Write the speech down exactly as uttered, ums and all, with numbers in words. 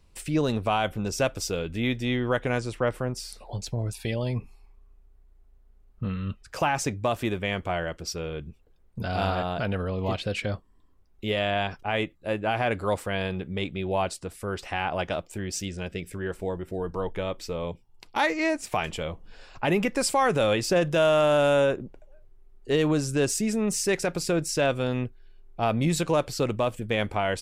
feeling vibe from this episode. Do you do you recognize this reference? Once More with Feeling. Hmm. Classic Buffy the Vampire episode. Nah, uh, I never really watched it, that show. Yeah, I, I I had a girlfriend make me watch the first hat, like up through season I think three or four before we broke up. So I yeah, it's a fine show. I didn't get this far though. He said uh, it was the season six episode seven uh, musical episode of Buffy the Vampire.